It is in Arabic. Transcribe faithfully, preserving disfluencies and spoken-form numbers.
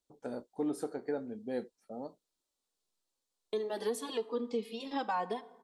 كنت بكل ثقة كده من الباب، فاهمة؟ المدرسة اللي كنت فيها بعدها